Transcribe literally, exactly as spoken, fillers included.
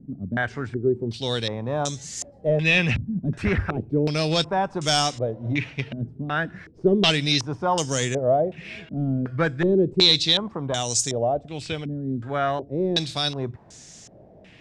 a bachelor's degree from Florida A and M, and then a T. I don't know what that's about, but you, that's fine. Somebody needs to celebrate it, right? Uh, but then a T H M from Dallas Theological Seminary as well, and finally a